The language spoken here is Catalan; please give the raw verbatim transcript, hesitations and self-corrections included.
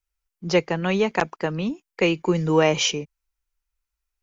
ja que no hi ha cap camí que hi condueixi.